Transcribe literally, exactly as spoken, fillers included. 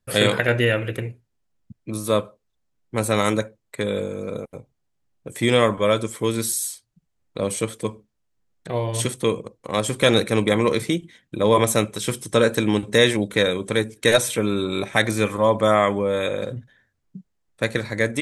في ايوه الحاجات دي قبل كده. بالظبط. مثلا عندك فيونر برايد اوف روزس، لو شفته. اه. شفته اه شوف كان كانوا بيعملوا ايه فيه، اللي هو مثلا انت شفت طريقة المونتاج وك... وطريقة كسر الحاجز الرابع، وفاكر الحاجات